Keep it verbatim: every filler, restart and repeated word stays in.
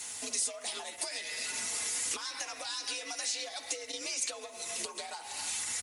soo dhaxmaray ficil maantana go'aankii madashii xogteedii miiska uga dulgaaraan